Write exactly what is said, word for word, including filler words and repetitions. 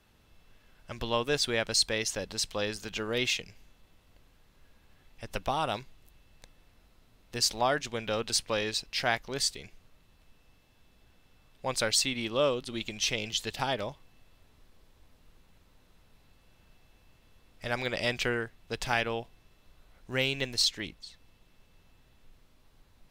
And below this we have a space that displays the duration. At the bottom, this large window displays track listing. Once our C D loads, we can change the title. And I'm going to enter the title, Rain in the Streets.